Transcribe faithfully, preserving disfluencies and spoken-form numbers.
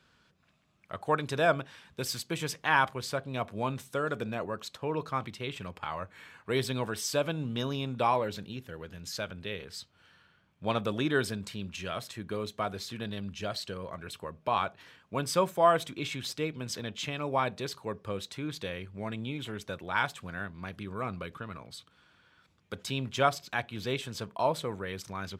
According to them, the suspicious app was sucking up one-third of the network's total computational power, raising over seven million dollars in Ether within seven days. One of the leaders in Team Just, who goes by the pseudonym Justo underscore bot, went so far as to issue statements in a channel-wide Discord post Tuesday, warning users that last winter might be run by criminals. But Team Just's accusations have also raised lines of